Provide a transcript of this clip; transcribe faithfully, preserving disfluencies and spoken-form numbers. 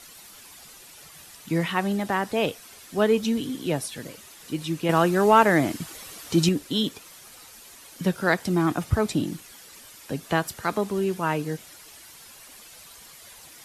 You're having a bad day. What did you eat yesterday? Did you get all your water in? Did you eat the correct amount of protein? Like, that's probably why you're